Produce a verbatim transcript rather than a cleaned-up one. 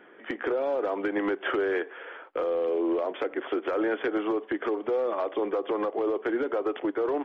ფიქრა რამდენიმე თვე ამ საკითხზე ძალიან სერიოზულად ფიქრობდა, აწონდა-აწონა ყველაფერი და გადაწყვიტა, რომ